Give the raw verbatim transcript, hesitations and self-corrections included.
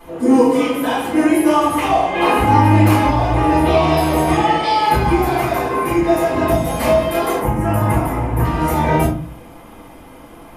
Through kids that spirit songs,